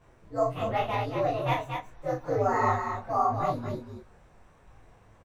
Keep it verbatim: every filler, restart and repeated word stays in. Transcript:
ลงแข่งรายการนี้ด้วยนะครับเจ้าตัวก็ไม่ไม่ดี